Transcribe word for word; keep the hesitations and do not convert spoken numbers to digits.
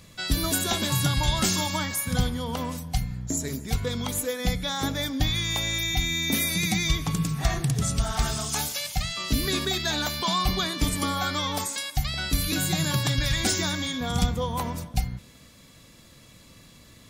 No sabes, amor, cómo extraño sentirte muy cerca de mí. En tus manos, mi vida la pongo en tus manos. Quisiera tenerte a mi lado.